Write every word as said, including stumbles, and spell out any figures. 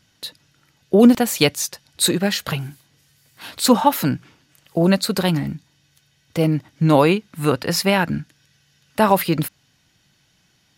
ohne das Jetzt zu überspringen. Zu hoffen, ohne zu drängeln. Denn neu wird es werden. Darauf jeden Fall.